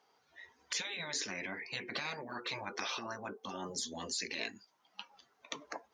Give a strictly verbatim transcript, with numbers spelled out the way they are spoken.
Two years later, he began working with the Hollywood Blondes once again.